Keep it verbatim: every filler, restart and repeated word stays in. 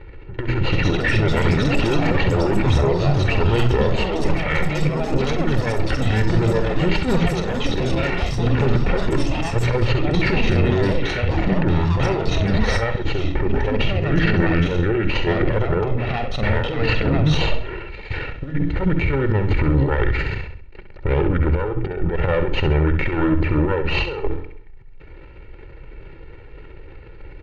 We kind of carry them through life. Uh, we develop the, the habits and then we carry them through life. So,